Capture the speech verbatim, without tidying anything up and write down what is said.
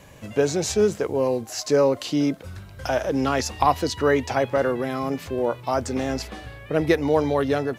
Businesses that will still keep a, a nice office-grade typewriter around for odds and ends. But I'm getting more and more younger